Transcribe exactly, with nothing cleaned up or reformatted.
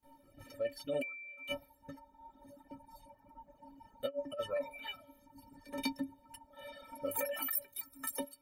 think it's going to work now. Nope, I was wrong. Okay.